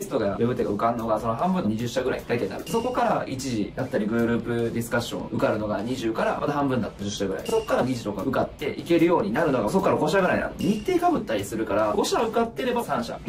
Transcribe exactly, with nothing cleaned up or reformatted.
テストが ウェブ テが受かるのがその半分のにじゅっしゃぐらい大体なる。そこからいち次だったりグループディスカッション受かるのがにじゅうからまた半分だったじゅっしゃぐらい。そこからに次とか受かっていけるようになるのがそこからごしゃぐらいなの。日程かぶったりするからごしゃ受かってればさんしゃ。